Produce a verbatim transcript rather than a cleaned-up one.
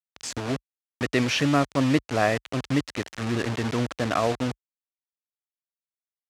zu, mit dem Schimmer von Mitleid und Mitgefühl in den dunklen Augen.